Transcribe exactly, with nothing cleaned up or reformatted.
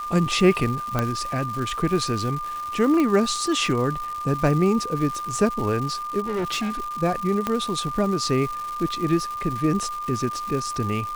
Unshaken by this adverse criticism, Germany rests assured that by means of its Zeppelins it will achieve that universal supremacy which it is convinced is its destiny.